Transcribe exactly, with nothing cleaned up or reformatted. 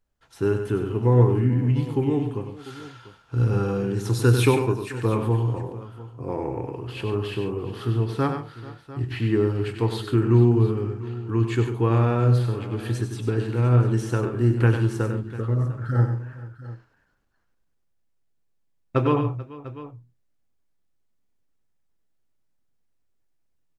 Ça va être vraiment u- unique au monde, quoi. Euh, les sensations que tu peux avoir en, en- sur, sur- en faisant ça. Et puis, euh, je pense que l'eau euh, l'eau turquoise, enfin, je me fais cette image-là, les, sa- les plages de sable plat. Ah bon?